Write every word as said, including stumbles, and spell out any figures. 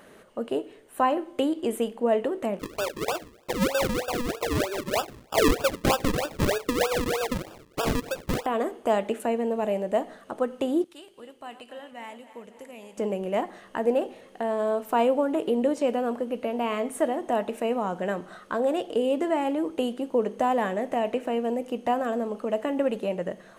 Okay, five t is equal to thirty. thirty-five എന്ന് പറയുന്നത്. അപ്പോൾ ടിക്ക് ഒരു പർട്ടിക്കുലർ വാല്യൂ കൊടുത്തു കഴിഞ്ഞിട്ടുണ്ടെങ്കിൽ അതിനെ ഫൈവ് കൊണ്ട് ഇൻഡു ചെയ്താൽ നമുക്ക് കിട്ടേണ്ട ആൻസർ തേർട്ടി ഫൈവ് ആകണം. അങ്ങനെ ഏത് വാല്യൂ ടിക്ക് കൊടുത്താലാണ് തേർട്ടി ഫൈവ് എന്ന് കിട്ടാന്നാണ് നമുക്കിവിടെ കണ്ടുപിടിക്കേണ്ടത്.